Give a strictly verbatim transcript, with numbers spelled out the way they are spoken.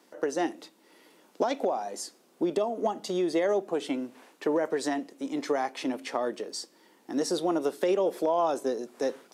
represent. Likewise, we don't want to use arrow pushing to represent the interaction of charges. And this is one of the fatal flaws that, that